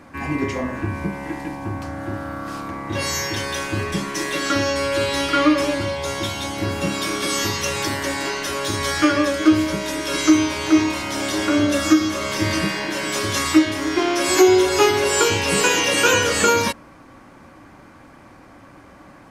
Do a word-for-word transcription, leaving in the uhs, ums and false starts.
I need a drummer.